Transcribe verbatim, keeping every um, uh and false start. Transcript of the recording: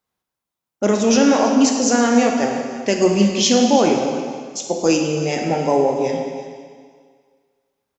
Rozłożymy ognisko za namiotem, tego wilki się boją, uspokoili mnie Mongołowie.